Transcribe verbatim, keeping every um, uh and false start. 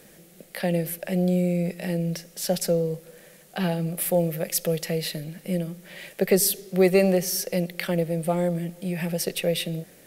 kind of a new and subtle um, form of exploitation, you know, because within this in kind of environment, you have a situation